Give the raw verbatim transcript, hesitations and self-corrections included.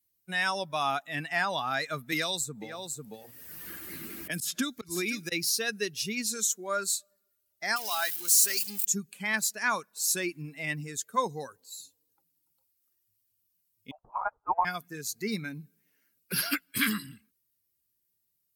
an alibi, an ally of Beelzebul. Beelzebul. And stupidly, they said that Jesus was allied with Satan to cast out Satan and his cohorts. In casting out this demon,